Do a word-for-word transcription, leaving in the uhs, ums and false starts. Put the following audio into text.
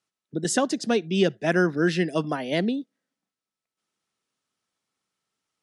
but the Celtics might be a better version of Miami.